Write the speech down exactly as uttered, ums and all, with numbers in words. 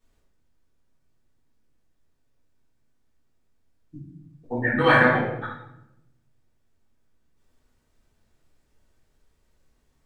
ผมเห็นด้วยครับผม